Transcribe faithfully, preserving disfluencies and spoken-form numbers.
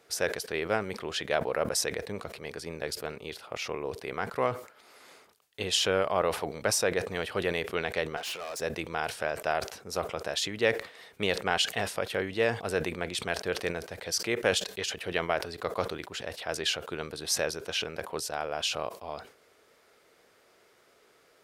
szerkesztőjével, Miklósi Gáborral beszélgetünk, aki még az Indexben írt hasonló témákról, és arról fogunk beszélgetni, hogy hogyan épülnek egymásra az eddig már feltárt zaklatási ügyek, miért más F-atya ügye az eddig megismert történetekhez képest, és hogy hogyan változik a katolikus egyház és a különböző szerzetes rendek hozzáállása a